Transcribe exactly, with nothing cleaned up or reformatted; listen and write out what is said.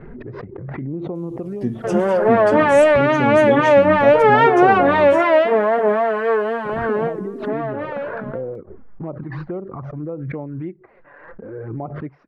Filmin sonunu hatırlıyor musun? Matrix dört aslında John Wick, Matrix